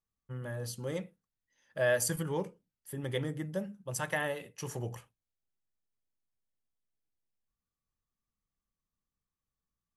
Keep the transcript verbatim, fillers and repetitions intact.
م- اسمه ايه؟ آه سيفل وور، فيلم جميل جدا، بنصحك يعني تشوفه بكره.